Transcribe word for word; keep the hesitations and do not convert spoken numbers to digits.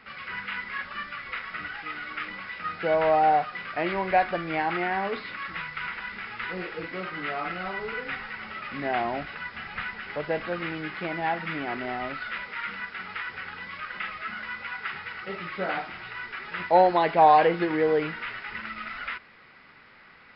So, uh, anyone got the Meow Meows? It, it goes Meow Meow later? No. But that doesn't mean you can't have the Meow Meows. It's a trap. Oh my god, is it really?